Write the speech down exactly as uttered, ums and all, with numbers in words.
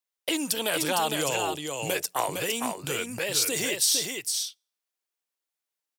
Internetradio, Internetradio met alleen, alleen de beste hits. Beste hits.